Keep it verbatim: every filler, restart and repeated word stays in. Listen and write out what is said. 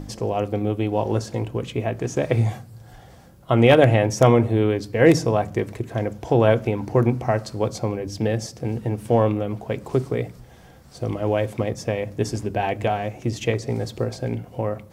a lot of the movie while listening to what she had to say. On the other hand, someone who is very selective could kind of pull out the important parts of what someone has missed and inform them quite quickly. So my wife might say, this is the bad guy, he's chasing this person, or